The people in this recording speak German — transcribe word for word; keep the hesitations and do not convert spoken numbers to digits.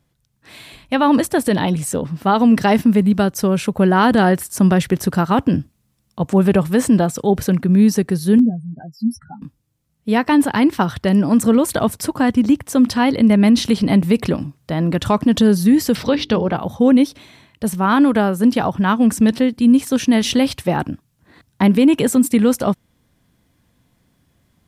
Ja, warum ist das denn eigentlich so? Warum greifen wir lieber zur Schokolade als zum Beispiel zu Karotten? Obwohl wir doch wissen, dass Obst und Gemüse gesünder sind als Süßkram. Ja, ganz einfach, denn unsere Lust auf Zucker, die liegt zum Teil in der menschlichen Entwicklung. Denn getrocknete, süße Früchte oder auch Honig, das waren oder sind ja auch Nahrungsmittel, die nicht so schnell schlecht werden. Ein wenig ist uns die Lust auf